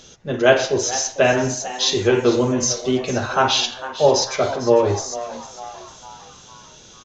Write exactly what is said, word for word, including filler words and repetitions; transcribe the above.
In a dreadful suspense, she heard the woman speak in a hushed, awe-struck voice.